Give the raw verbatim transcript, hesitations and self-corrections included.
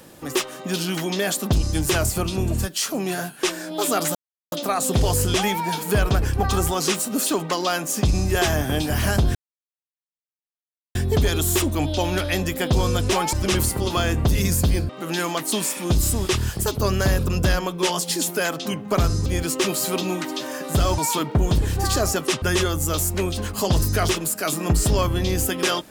Держи в уме, что тут нельзя свернуть. О чем я? Базар за трассу после ливня. Верно, мог разложиться, да все в балансе. Не верю сукам, помню Энди, как он оконченными всплывает диски. В нем отсутствует суть. Зато на этом демо голос чистая ртуть. Парад не рискнув свернуть за угол свой путь. Сейчас я дает заснуть. Холод в каждом сказанном слове не согрел.